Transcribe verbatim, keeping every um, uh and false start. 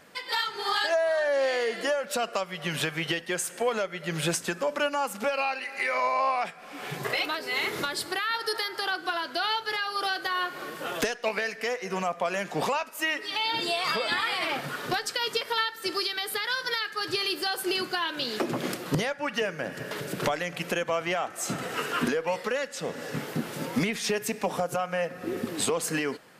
Ей, дівчата, видим, що видите з поля, видим, що сте добре назбирали. Masz, masz правду, tento rok bola dobrá úroda. Tieto veľké idú na palenku. Chlapci? Nie, nie, nie. Počkajte, chlapci, budeme sa rovnako deliť so slivkami. Nebudeme. Palenky treba viac. Lebo prečo? My všetci pochádzame zo sliv.